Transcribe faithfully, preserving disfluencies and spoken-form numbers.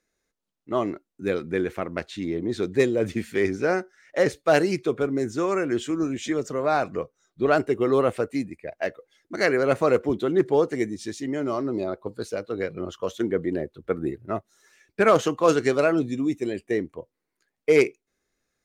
non del, delle farmacie, il ministro della difesa è sparito per mezz'ora e nessuno riusciva a trovarlo durante quell'ora fatidica. Ecco, magari verrà fuori appunto il nipote che dice sì, mio nonno mi ha confessato che era nascosto in gabinetto, per dire, no? Però sono cose che verranno diluite nel tempo e